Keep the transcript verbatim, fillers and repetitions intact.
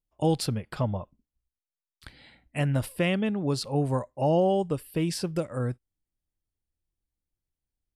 ultimate come up. And the famine was over all the face of the earth